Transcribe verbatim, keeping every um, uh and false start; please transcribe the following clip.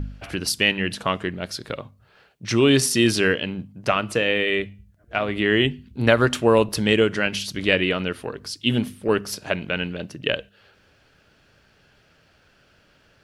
after the Spaniards conquered Mexico. Julius Caesar and Dante Alighieri never twirled tomato-drenched spaghetti on their forks. Even forks hadn't been invented yet.